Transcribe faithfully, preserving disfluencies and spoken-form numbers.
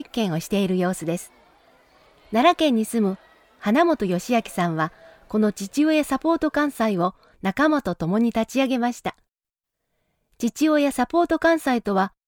実験をしている様子です。奈良県に住む花本義明さんは、この父親サポート関西を仲間と共に立ち上げました。父親サポート関西とは、